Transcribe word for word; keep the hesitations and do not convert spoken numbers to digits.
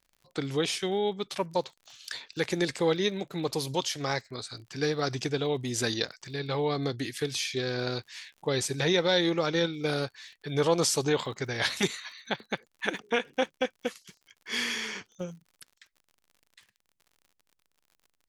الوش وبتربطه. لكن الكوالين ممكن ما تظبطش معاك، مثلا تلاقي بعد كده اللي هو بيزيق، تلاقي اللي هو ما بيقفلش آه، كويس، اللي هي بقى يقولوا عليها ال- النيران الصديقة كده يعني.